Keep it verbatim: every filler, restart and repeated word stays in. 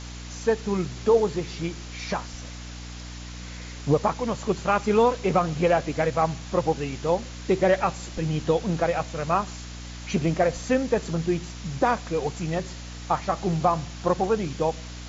Setul douăzeci și șase. Vă fac cunoscut, fraților, Evanghelia pe care v-am propovăduit-o, pe care ați primit-o, în care ați rămas și prin care sunteți mântuiți dacă o țineți așa cum v-am propovăduit-o